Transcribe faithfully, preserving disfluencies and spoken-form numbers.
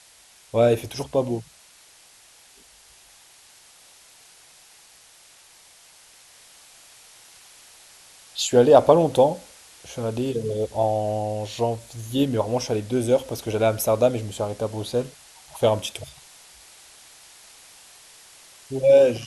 Ouais, il fait toujours pas beau. Je suis allé il y a pas longtemps. Je suis allé euh, en janvier, mais vraiment je suis allé deux heures parce que j'allais à Amsterdam et je me suis arrêté à Bruxelles pour faire un petit tour. Ouais,